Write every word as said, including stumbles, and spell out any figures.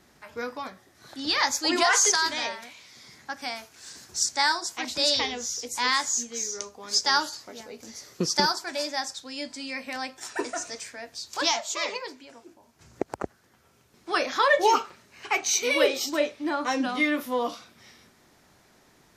Rogue One. Yes, we, we just saw that. Okay. Styles for Days kind of, it's, asks. It's either Rogue One Styles, or yeah. Styles for Days asks, will you do your hair like it's the Trips? What? Yeah, sure. My hair is beautiful. Wait, how did what? you? I changed. Wait, wait, no, I'm no. beautiful.